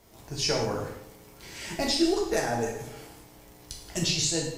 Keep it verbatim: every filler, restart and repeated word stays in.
to show her. And she looked at it, and she said,